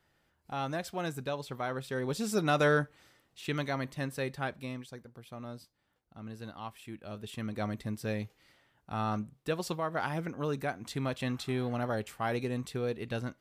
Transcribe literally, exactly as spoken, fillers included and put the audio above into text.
Uh, next one is the Devil Survivor series, which is another Shin Megami Tensei type game, just like the Personas. Um, it is an offshoot of the Shin Megami Tensei. Um, Devil Survivor, I haven't really gotten too much into. Whenever I try to get into it, it doesn't